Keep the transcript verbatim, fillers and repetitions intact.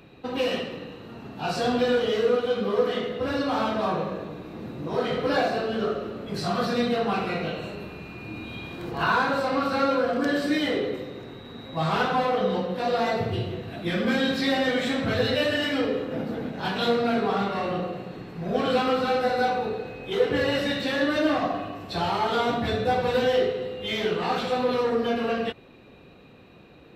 Okay అసెంబ్లీలో ఏ రోజు నోరు ఎప్పుడైనా మహానుభావుడు నోరు ఎప్పుడే అసెంబ్లీలో ఈ సమస్యలు ఇంకేం మాట్లాడతారు. ఆరు సంవత్సరాలు ఎమ్మెల్సీ మహానుభావుడు మొక్కలాంటి ఎమ్మెల్సీ అనే విషయం ప్రజలకే తెలియదు. అట్లా ఉన్నాడు మహానుభావుడు. మూడు సంవత్సరాల దాదాపు ఏపీఎస్సీ చైర్మన్ చాలా పెద్ద పదవి ఈ రాష్ట్రంలో ఉన్నటువంటి